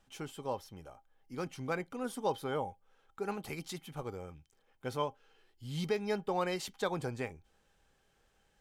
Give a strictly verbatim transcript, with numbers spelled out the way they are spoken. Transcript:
멈출 수가 없습니다. 이건 중간에 끊을 수가 없어요. 끊으면 되게 찝찝하거든. 그래서 이백 년 동안의 십자군 전쟁,